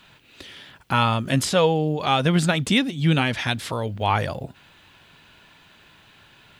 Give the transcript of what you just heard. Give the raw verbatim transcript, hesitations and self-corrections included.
Um, and so uh, there was an idea that you and I have had for a while.